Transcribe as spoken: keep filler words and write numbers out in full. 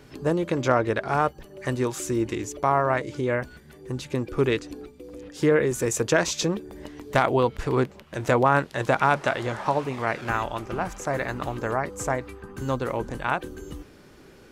Then you can drag it up and you'll see this bar right here, and you can put it. Here is a suggestion that will put the one the app that you're holding right now on the left side, and on the right side another open app.